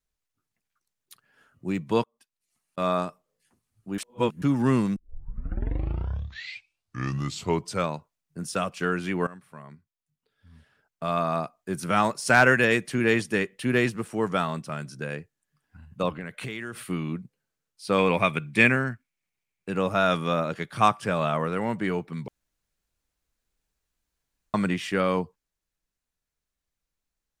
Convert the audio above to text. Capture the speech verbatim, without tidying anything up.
We booked, uh, we booked two rooms in this hotel in South Jersey, where I'm from. Uh, it's val- Saturday, two days day, two days before Valentine's Day. They're going to cater food, so it'll have a dinner. It'll have uh, like a cocktail hour. There won't be open bar. Comedy show.